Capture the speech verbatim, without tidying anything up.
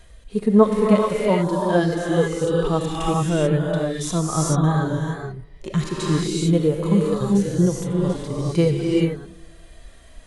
He could not forget the fond and earnest look that had passed between her and some other man, the attitude of familiar confidence, if not of positive endearment.